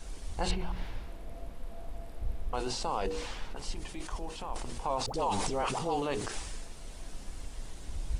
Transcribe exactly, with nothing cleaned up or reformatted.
As you by the side and seemed to be caught up and passed on throughout the whole length.